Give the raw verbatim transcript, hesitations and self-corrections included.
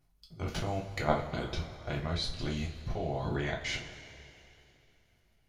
The film garnered a mostly poor reaction.